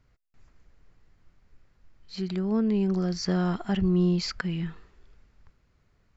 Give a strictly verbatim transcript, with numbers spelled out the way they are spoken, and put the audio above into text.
зеленые глаза армейская